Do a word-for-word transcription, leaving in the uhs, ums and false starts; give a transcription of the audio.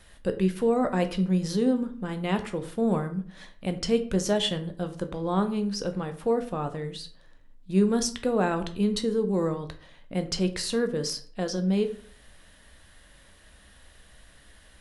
But before I can resume my natural form and take possession of the belongings of my forefathers, you must go out into the world and take service as a maiden.